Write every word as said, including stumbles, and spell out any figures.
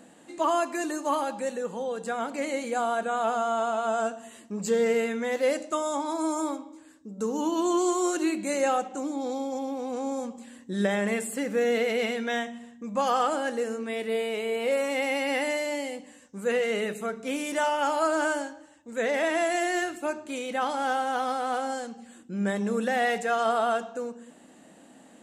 पागल वागल हो जांगे यारा जे मेरे तो दूर गया तू लेने सिवे मैं बाल मेरे वे फकीरा वे फकीरा मैनू ले जा तू